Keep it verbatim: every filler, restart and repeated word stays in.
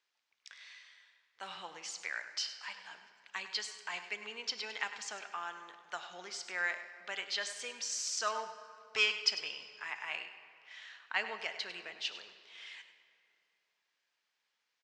The Holy Spirit. I love, I just, I've been meaning to do an episode on the Holy Spirit, but it just seems so big to me. I, I, I will get to it eventually.